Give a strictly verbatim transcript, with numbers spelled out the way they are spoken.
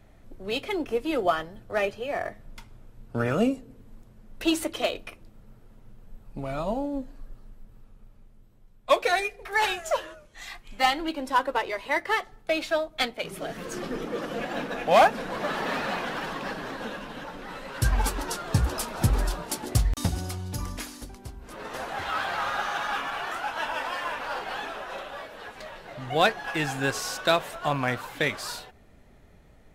We can give you one right here. Really? Piece of cake. Well... Okay. Great. Then we can talk about your haircut, facial, and facelift. What? What is this stuff on my face?